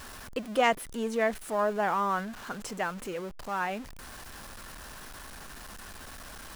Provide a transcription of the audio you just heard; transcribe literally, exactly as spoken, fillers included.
It gets easier further on, Humpty Dumpty replied.